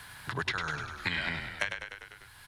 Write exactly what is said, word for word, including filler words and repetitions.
return. Mm-hmm.